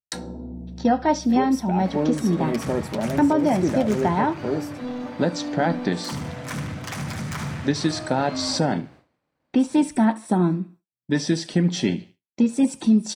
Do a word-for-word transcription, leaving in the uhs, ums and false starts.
기억하시면 정말 좋겠습니다. 한 번 더 연습해 볼까요? Let's practice. This is God's son. This is God's son. This is kimchi. This is kimchi.